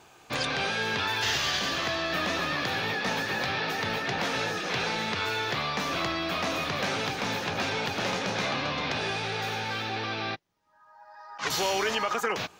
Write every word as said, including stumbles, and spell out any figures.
ここは俺に任せろ。